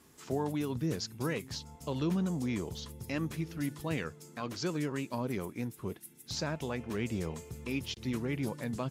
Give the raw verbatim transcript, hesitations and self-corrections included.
four-wheel disc brakes, aluminum wheels, M P three player, auxiliary audio input, satellite radio, H D radio and